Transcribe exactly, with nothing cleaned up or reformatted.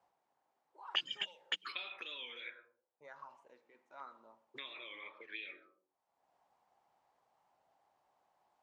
quattro ore. Yeah, stai scherzando? No, no, no, for real.